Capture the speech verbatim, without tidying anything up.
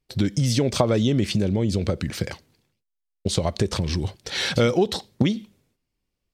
de ils y ont travaillé, mais finalement, ils n'ont pas pu le faire. On saura peut-être un jour. Euh, autre, oui ?